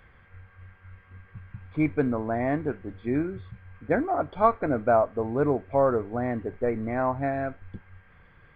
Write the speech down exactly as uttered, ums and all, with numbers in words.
keeping the land of the Jews, they're not talking about the little part of land that they now have.